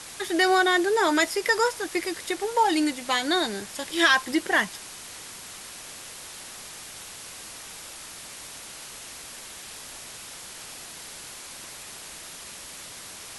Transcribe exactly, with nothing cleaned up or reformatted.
Acho demorado não, mas fica gostoso, fica tipo um bolinho de banana, só que rápido e prático.